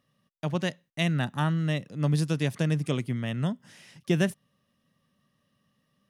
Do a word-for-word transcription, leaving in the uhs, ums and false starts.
Οπότε, ένα, αν νομίζετε ότι αυτό είναι δικαιολογημένο. Και δεύτερο,